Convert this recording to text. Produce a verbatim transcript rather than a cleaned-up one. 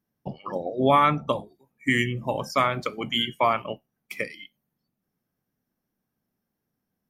銅鑼灣道勸學生早啲返屋企